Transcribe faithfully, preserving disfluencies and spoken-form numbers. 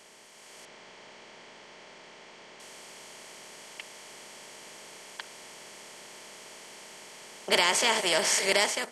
Gracias, Dios. Gracias.